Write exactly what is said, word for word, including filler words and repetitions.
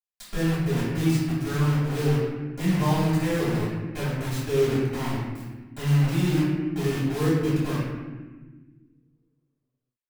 spent at least a ground floor involuntarily have bestowed upon, and indeed it is worth the trouble.